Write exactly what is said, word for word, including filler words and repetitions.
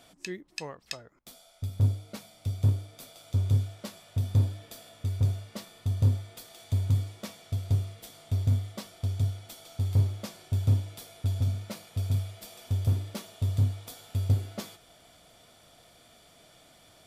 three, four, five.